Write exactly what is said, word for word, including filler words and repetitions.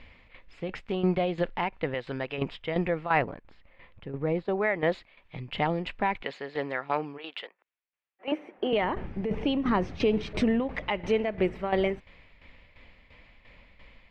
sixteen days of activism against gender violence to raise awareness and challenge practices in their home region. This year, the theme has changed to look at gender-based violence